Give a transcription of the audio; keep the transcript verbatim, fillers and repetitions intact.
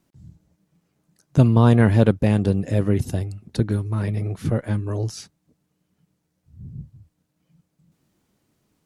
The miner had abandoned everything to go mining for emeralds.